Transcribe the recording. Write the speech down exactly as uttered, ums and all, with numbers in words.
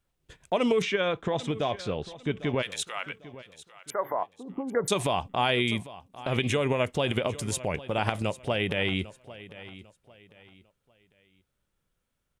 Onimusha crossed with Dark Souls. Good, good way to describe it. So far. So far. I have enjoyed what I've played of it up to this point, but I have not played a